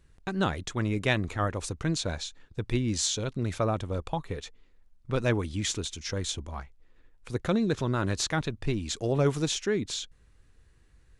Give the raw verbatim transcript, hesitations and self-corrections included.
At night, when he again carried off the princess, the peas certainly fell out of her pocket, but they were useless to trace her by, for the cunning little man had scattered peas all over the streets.